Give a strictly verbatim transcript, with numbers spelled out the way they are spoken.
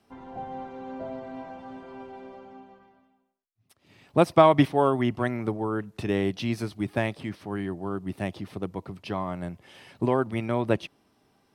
Let's bow before we bring the word today. Jesus, we thank you for your word. We thank you for the book of John. And Lord, we know that you